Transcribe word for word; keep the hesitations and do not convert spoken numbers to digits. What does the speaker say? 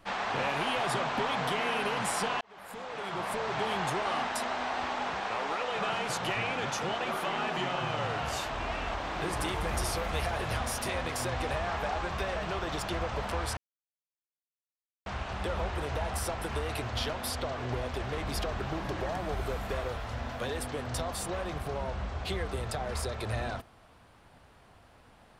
And he has a big gain inside the forty before being dropped. A really nice gain of twenty-five yards. This defense has certainly had an outstanding second half, haven't they? I know they just gave up the first. They're hoping that that's something that they can jumpstart with and maybe start to move the ball a little bit better. But it's been tough sledding for them here the entire second half.